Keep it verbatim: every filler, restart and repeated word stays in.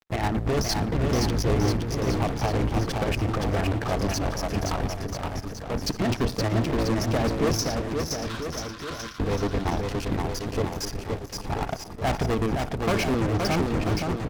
And this is a top-padding construction program called Design. What's interesting is that this they did not after they did after partially in some